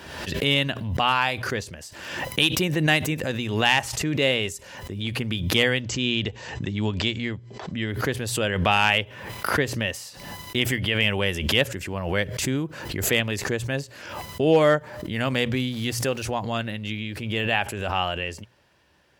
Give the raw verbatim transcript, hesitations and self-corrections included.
in by Christmas. eighteenth and nineteenth are the last two days that you can be guaranteed that you will get your, your Christmas sweater by Christmas. If you're giving it away as a gift, if you want to wear it to your family's Christmas, or, you know, maybe you still just want one and you, you can get it after the holidays.